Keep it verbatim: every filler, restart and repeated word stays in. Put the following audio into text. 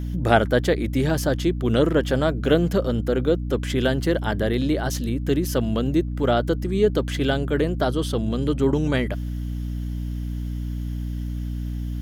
भारताच्या इतिहासाची पुनर्रचना ग्रंथ अंतर्गत तपशीलांचेर आदारिल्ली आसली तरी संबंदीत पुरातत्वीय तपशीलांकडेन ताचो संबंद जोडूंक मेळटा.